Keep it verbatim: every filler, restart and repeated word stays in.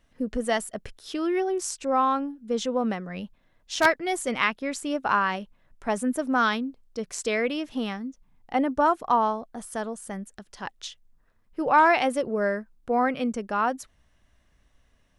who possess a peculiarly strong visual memory, sharpness and accuracy of eye, presence of mind, dexterity of hand, and above all, a subtle sense of touch, who are, as it were, born into God's